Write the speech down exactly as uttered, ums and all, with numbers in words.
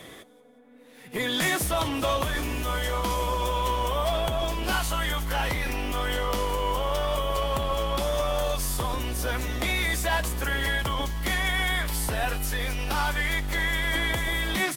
І лісом, долиною, нашою країною, сонце, місяць, три дубки, в серці навіки.